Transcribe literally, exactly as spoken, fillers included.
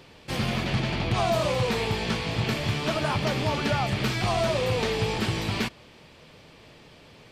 Oh, living life like warriors. Oh.